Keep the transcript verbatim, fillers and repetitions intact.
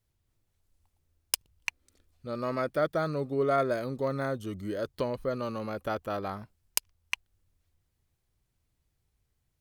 Nɔnɔmetata nogo la le ŋgɔ na dzogoe etɔ̃ ƒe nɔnɔmetata la.